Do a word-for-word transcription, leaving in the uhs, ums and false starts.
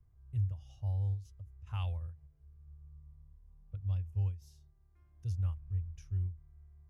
in the halls of power. But my voice does not ring true.